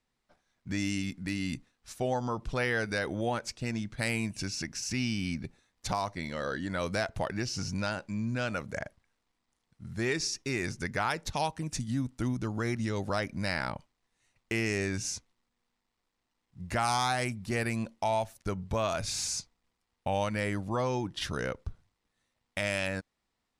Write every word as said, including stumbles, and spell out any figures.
The the former player that wants Kenny Payne to succeed talking, or, you know, that part. This is not none of that. This is the guy talking to you through the radio right now is guy getting off the bus on a road trip, and